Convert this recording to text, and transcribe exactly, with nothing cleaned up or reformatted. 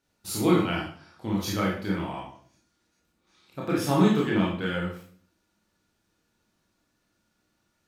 すごいよね、この違いっていうのは。やっぱり寒い時なんて